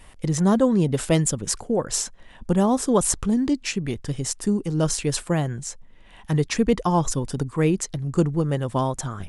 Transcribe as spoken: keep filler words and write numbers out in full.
It is not only a defense of his course, but also a splendid tribute to his two illustrious friends, and a tribute also to the great and good women of all time.